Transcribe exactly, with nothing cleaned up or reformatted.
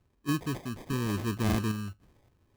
interesting stories regarding